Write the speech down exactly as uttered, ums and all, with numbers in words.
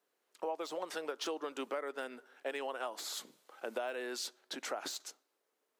Well, there's one thing that children do better than anyone else, and that is to trust.